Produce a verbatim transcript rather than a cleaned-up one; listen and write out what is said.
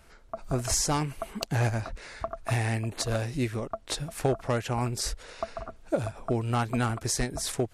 of the sun, uh, and uh, you've got four protons, uh, or ninety-nine percent is four